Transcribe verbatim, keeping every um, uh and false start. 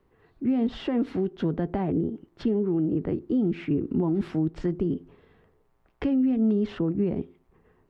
愿顺服主的带领，进入你的应许蒙福之地，更愿你所愿